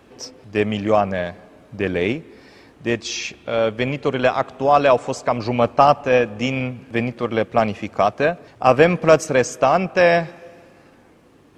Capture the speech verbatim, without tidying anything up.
de milioane de lei. Deci veniturile actuale au fost cam jumătate din veniturile planificate. Avem plăți restante